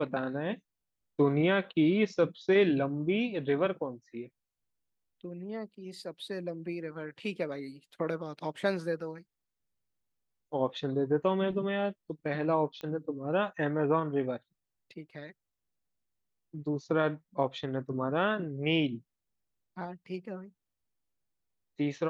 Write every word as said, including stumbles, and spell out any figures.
बताना है। दुनिया की सबसे लंबी रिवर कौन सी है? दुनिया की सबसे लंबी रिवर, ठीक है भाई, थोड़े बहुत ऑप्शंस दे दो भाई। ऑप्शन दे देता हूँ मैं तुम्हें यार। तो पहला ऑप्शन है तुम्हारा अमेजोन रिवर। ठीक है। दूसरा ऑप्शन है तुम्हारा नील। हाँ ठीक है भाई। तीसरा